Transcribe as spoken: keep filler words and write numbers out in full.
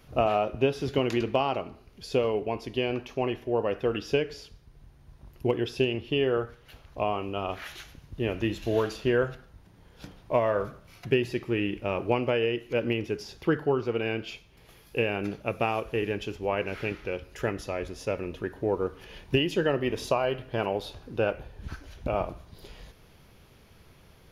Uh, this is going to be the bottom. So once again, twenty-four by thirty-six. What you're seeing here on uh, you know, these boards here are basically uh, one by eight. That means it's three quarters of an inch and about eight inches wide. And I think the trim size is seven and three quarter. These are going to be the side panels that uh,